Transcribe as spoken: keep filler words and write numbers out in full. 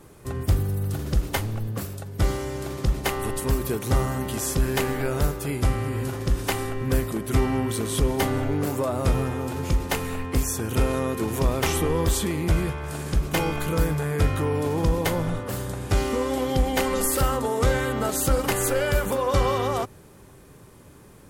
Во твоите дланки сега ти некој друг зазовуваш и се радуваш што си покрај него. На само една срцево